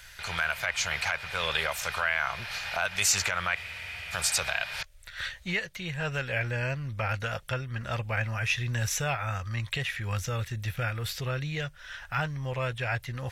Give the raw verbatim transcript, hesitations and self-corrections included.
manufacturing capability off the ground. Uh, this is going to make a difference to that. يأتي هذا الإعلان بعد أقل من أربع وعشرين ساعة من كشف وزارة الدفاع الأسترالية عن مراجعة